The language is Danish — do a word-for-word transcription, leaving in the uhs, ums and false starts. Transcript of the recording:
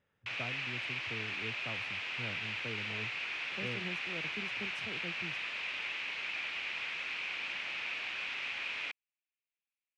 Dejligt lige at tænke på Erik Clausen her en fredag morgen. Christian han skriver, at der findes kun tre rigtige